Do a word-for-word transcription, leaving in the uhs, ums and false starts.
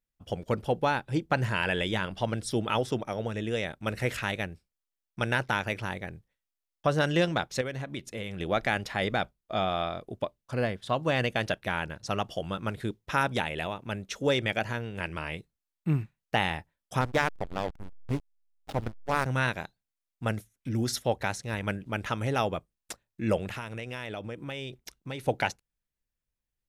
ผมค้นพบว่าเฮ้ยปัญหาหลายๆอย่างพอมันซูมเอาท์ซูมเอาท์มาเรื่อยๆอ่ะมันคล้ายๆกันมันหน้าตาคล้ายๆกันเพราะฉะนั้นเรื่องแบบ Seven Habits เองหรือว่าการใช้แบบเอ่ออุปกรณ์อะไรซอฟต์แวร์ในการจัดการอ่ะสำหรับผมอ่ะมันคือภาพใหญ่แล้วอ่ะมันช่วยแม้กระทั่งงานไม้แต่ความยากของเราพอมันกว้างมากอ่ะมัน lose focus ง่ายมันมันทำให้เราแบบหลงทางได้ง่ายเราไม่ไม่ไม่โฟกัส